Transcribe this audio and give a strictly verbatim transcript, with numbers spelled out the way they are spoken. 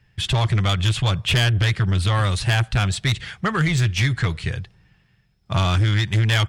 was talking about just what Chad Baker Mazzaro's halftime speech. Remember, he's a JUCO kid uh, who who now